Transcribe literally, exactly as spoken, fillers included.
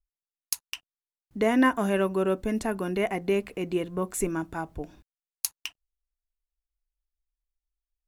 Diana ohero goro pentagonde adek e dier boksi ma papo.